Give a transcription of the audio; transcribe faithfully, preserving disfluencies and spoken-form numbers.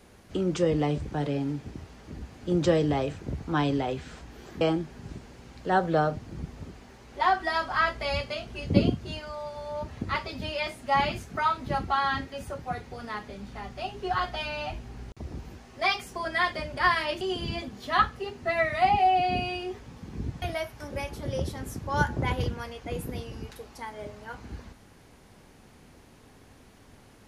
enjoy life pa rin. Enjoy life, my life. Again, love, love. Love, love, ate. Thank you, thank you. Ate J S, guys, from Japan. Please support po natin siya. Thank you, ate. Next po natin, guys, si Jackie Perey. Life, congratulations po dahil monetize na yung YouTube channel nyo.